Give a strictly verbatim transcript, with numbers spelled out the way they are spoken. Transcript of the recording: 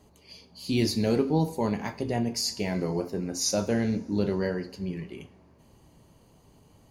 He is notable for an academic scandal within the Southern literary community.